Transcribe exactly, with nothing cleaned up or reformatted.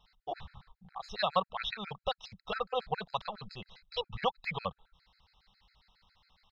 ও বাসে আমার পাশের লোকটা চিৎকার করে ফোনে কথা বলছে, কি বিরক্তিকর।